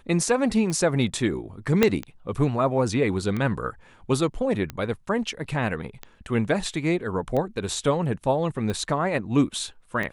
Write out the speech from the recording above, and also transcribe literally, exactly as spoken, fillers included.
In seventeen seventy-two, a committee, of whom Lavoisier was a member, was appointed by the French Academy to investigate a report that a stone had fallen from the sky at Luce, France.